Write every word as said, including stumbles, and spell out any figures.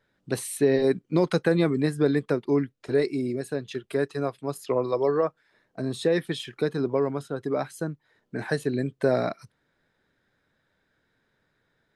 بس آه، نقطة تانية بالنسبة اللي انت بتقول تلاقي مثلا شركات هنا في مصر ولا بره. انا شايف الشركات اللي بره مصر هتبقى احسن، من حيث اللي انت